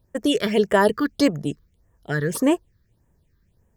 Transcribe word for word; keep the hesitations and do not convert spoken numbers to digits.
اہلکار کو ٹپ دی اور اس نے